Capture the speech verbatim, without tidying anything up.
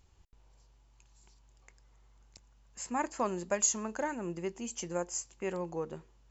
смартфоны с большим экраном две тысячи двадцать первого года